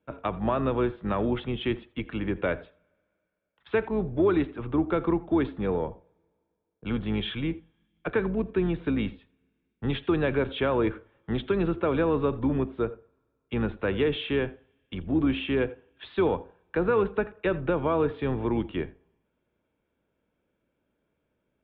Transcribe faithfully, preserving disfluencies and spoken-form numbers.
обманывать, наушничать и клеветать. Всякую болезнь вдруг как рукой сняло. Люди не шли, а как будто неслись. Ничто не огорчало их, ничто не заставляло задуматься. И настоящее, и будущее, все, казалось, так и отдавалось им в руки.